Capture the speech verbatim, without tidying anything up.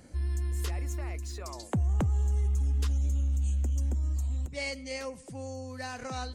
Satisfaction. Pneu fura, roda.